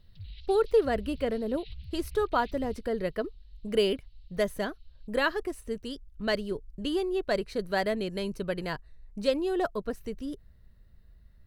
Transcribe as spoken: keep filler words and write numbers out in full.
పూర్తి వర్గీకరణలో హిస్టోపాథలాజికల్ రకం, గ్రేడ్, దశ, గ్రాహక స్థితి మరియు డిఎన్ఏ పరీక్ష ద్వారా నిర్ణయించబడిన జన్యువుల ఉపస్థితి.